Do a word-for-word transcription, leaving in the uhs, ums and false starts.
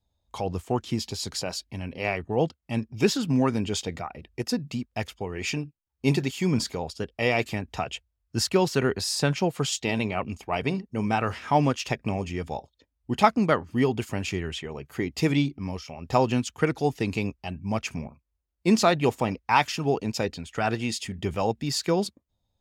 called The Four Keys to Success in an A I World. And this is more than just a guide. It's a deep exploration into the human skills that A I can't touch, the skills that are essential for standing out and thriving, no matter how much technology evolves. We're talking about real differentiators here, like creativity, emotional intelligence, critical thinking, and much more. Inside, you'll find actionable insights and strategies to develop these skills,